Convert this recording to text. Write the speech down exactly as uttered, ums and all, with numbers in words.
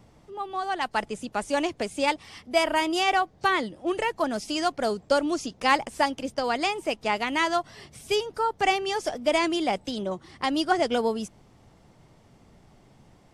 De mismo modo, la participación especial de Raniero Palm, un reconocido productor musical san cristobalense que ha ganado cinco premios Grammy Latino. Amigos de Globovisión.